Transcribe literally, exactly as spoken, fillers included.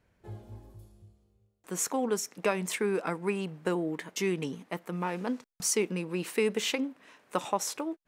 The school is going through a rebuild journey at the moment, certainly refurbishing the hostel.